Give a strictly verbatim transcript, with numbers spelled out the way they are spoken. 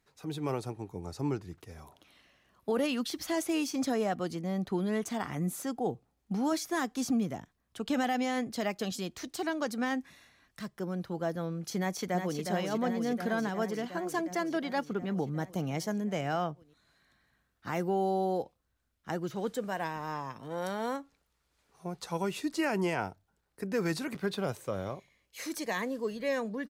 삼십만 원 상품권과 선물 드릴게요. 올해 육십사 세이신 저희 아버지는 돈을 잘 안 쓰고 무엇이든 아끼십니다. 좋게 말하면 절약정신이 투철한 거지만 가끔은 도가 좀 지나치다, 지나치다 보니 저희 어머니는 지나치다, 그런 지나치다, 아버지를 지나치다, 항상 지나치다, 짠돌이라 지나치다, 부르며 못마땅해 하셨는데요. 아이고 아이고 저것 좀 봐라. 어? 어 저거 휴지 아니야. 근데 왜 저렇게 펼쳐놨어요? 휴지가 아니고 일회용 물